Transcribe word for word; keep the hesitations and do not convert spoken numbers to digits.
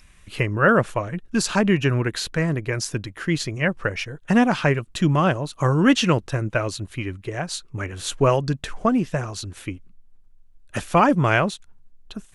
became rarefied, this hydrogen would expand against the decreasing air pressure, and at a height of two miles, our original ten thousand feet of gas might have swelled to twenty thousand feet. At five miles, to